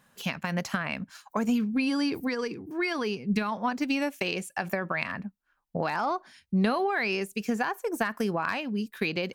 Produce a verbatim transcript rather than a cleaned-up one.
can't find the time, or they really, really, really don't want to be the face of their brand. Well, no worries, because that's exactly why we created